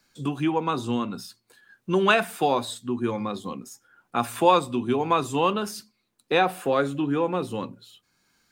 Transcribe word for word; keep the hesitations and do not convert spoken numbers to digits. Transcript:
do Rio Amazonas. Não é foz do Rio Amazonas. A foz do Rio Amazonas é a foz do Rio Amazonas.